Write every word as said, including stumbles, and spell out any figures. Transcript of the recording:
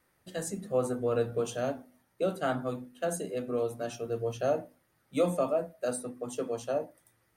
کسی تازه وارد باشد، یا تنها کس ابراز نشده باشد، یا فقط دست و پاچه باشد